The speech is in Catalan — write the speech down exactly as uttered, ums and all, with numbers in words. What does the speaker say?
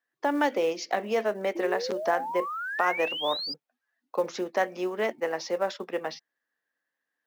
Tanmateix, havia d'admetre la ciutat de Paderborn com ciutat lliure de la seva supremacia.